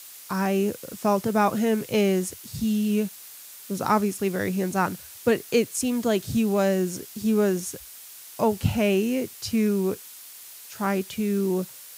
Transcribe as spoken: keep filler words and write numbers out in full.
I felt about him is he was obviously very hands-on, but it seemed like he was he was okay to try to